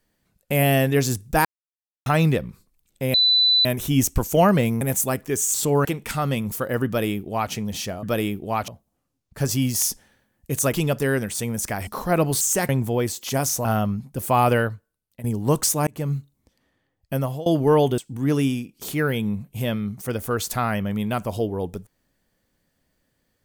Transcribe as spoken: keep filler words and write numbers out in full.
and there's this back behind him, and and he's performing, and it's like this second coming for everybody watching the show. Everybody watch, because he's, it's like up there and they're singing this guy, incredible second voice, just like um, the Father, and he looks like him, and the whole world is really hearing him for the first time. I mean, not the whole world, but